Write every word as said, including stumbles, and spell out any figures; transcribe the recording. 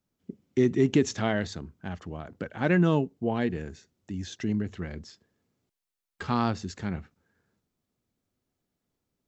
It it gets tiresome after a while, but I don't know why it is these streamer threads cause this kind of